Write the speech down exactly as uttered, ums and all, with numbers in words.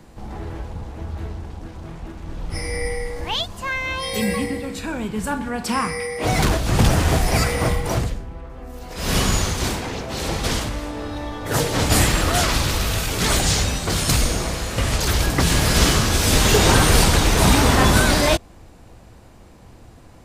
Inhibitor turret is under attack.